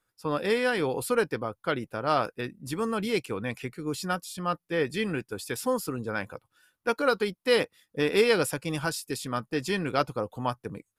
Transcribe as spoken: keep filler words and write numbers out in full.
その エーアイ を恐れてばっかりいたら、え自分の利益をね、結局失ってしまって、人類として損するんじゃないかと。だからといって、え エーアイ が先に走ってしまって、人類が後から困っても